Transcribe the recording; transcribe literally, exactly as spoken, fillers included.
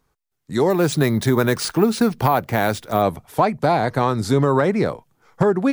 You're listening to an exclusive podcast of Fight Back on Zoomer Radio. Heard we